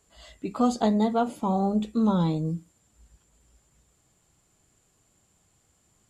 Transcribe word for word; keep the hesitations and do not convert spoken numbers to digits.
because I never found mine.